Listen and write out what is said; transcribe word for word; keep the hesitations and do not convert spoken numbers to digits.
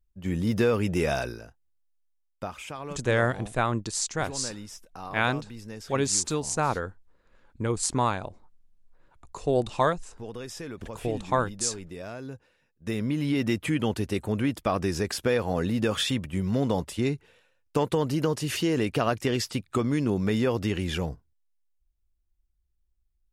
du leader idéal. Par Charlotte there and found distress, and, what is still sadder, no smile. A cold hearth, Pour dresser le profil du leader idéal, des milliers d'études ont été conduites par des experts en leadership du monde entier, tentant d'identifier les caractéristiques communes aux meilleurs dirigeants.